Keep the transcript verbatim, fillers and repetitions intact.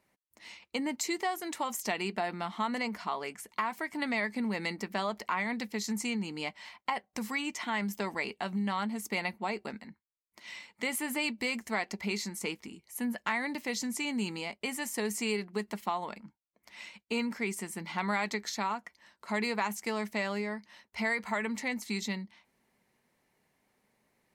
In the two thousand twelve study by Muhammad and colleagues, African American women developed iron deficiency anemia at three times the rate of non-Hispanic white women. This is a big threat to patient safety, since iron deficiency anemia is associated with the following: increases in hemorrhagic shock, cardiovascular failure, peripartum transfusion,